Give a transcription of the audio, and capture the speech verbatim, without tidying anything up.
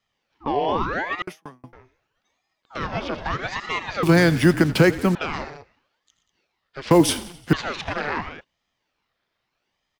Hands, you can take them. Folks.